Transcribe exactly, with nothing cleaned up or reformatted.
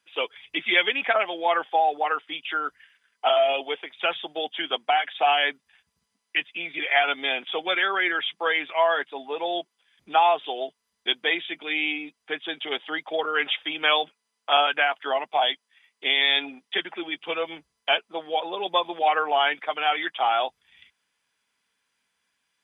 So if you have any kind of a waterfall, water feature uh, with accessible to the backside, it's easy to add them in. So what aerator sprays are, it's a little nozzle that basically fits into a three-quarter inch female uh, adapter on a pipe. And typically we put them at the a little above the water line coming out of your tile.